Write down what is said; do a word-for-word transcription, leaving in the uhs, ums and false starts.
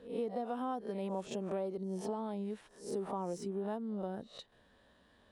He had never heard the name of John Braden in his life, so far as he remembered.